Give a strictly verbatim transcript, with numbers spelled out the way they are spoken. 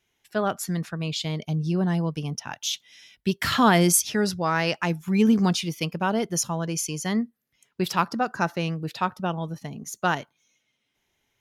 fill out some information, and you and I will be in touch. Because here's why I really want you to think about it this holiday season. We've talked about cuffing. We've talked about all the things, but